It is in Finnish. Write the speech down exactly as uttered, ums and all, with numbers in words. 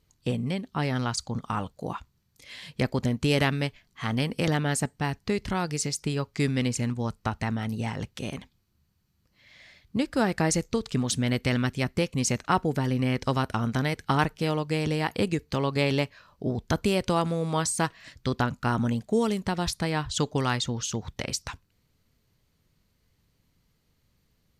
ennen ajanlaskun alkua. Ja kuten tiedämme, hänen elämänsä päättyi traagisesti jo kymmenisen vuotta tämän jälkeen. Nykyaikaiset tutkimusmenetelmät ja tekniset apuvälineet ovat antaneet arkeologeille ja egyptologeille uutta tietoa muun muassa Tutankhamonin kuolintavasta ja sukulaisuussuhteista.